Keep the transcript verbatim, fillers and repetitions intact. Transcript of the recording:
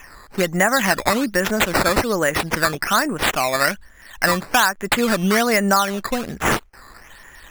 He had never had any business or social relations of any kind with Stolliver, and in fact the two had merely a nodding acquaintance.